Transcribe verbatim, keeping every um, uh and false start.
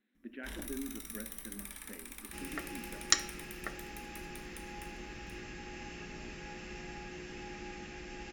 The Jacobins of Brest and Marseille distinguished themselves.